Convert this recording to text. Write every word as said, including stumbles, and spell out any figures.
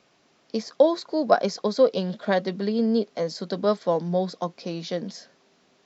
it's old school but it's also incredibly neat and suitable for most occasions